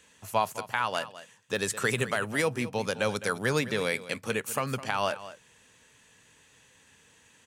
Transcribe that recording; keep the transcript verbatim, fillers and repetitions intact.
off the palette that is created by real people that know what they're really doing and put it from the palette